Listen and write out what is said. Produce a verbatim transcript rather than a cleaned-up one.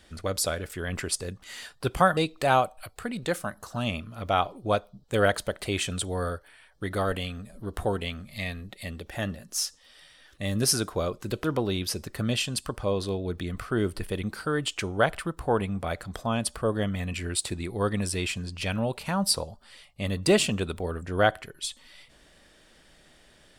website if you're interested. The department made out a pretty different claim about what their expectations were regarding reporting and independence. And this is a quote: "The department believes that the Commission's proposal would be improved if it encouraged direct reporting by compliance program managers to the organization's general counsel in addition to the board of directors."